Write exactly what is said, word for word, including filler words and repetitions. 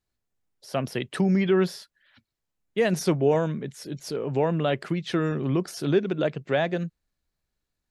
some say two meters. Yeah, and it's a worm. It's it's a worm-like creature who looks a little bit like a dragon.